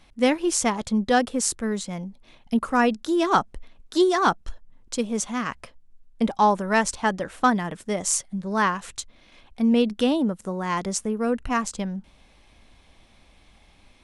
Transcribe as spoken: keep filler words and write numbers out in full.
There he sat and dug his spurs in, and cried, "Gee up! Gee up!" to his hack. And all the rest had their fun out of this, and laughed, and made game of the lad as they rode past him.